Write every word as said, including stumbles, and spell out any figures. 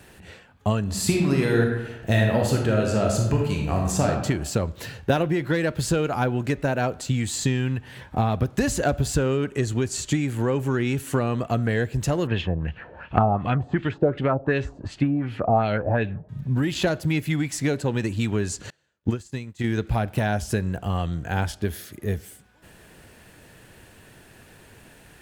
unseemlier, and also does uh, some booking on the side too. So that'll be a great episode. I will get that out to you soon. Uh, but this episode is with Steve Rovery from American Television. Um, I'm super stoked about this. Steve uh, had reached out to me a few weeks ago, told me that he was listening to the podcast, and um, asked if if